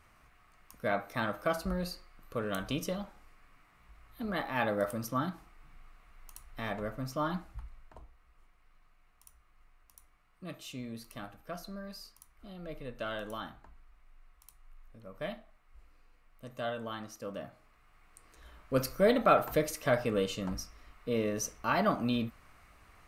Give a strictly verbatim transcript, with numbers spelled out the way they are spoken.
grab count of customers, put it on detail. I'm going to add a reference line. Add reference line. I'm going to choose count of customers and make it a dotted line. Click OK. That dotted line is still there. What's great about fixed calculations is I don't need